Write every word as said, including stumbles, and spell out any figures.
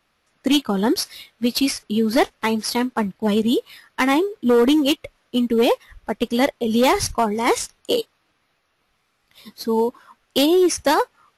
three columns, which is user, timestamp and query, and I am loading it into a particular alias called as A. So A is the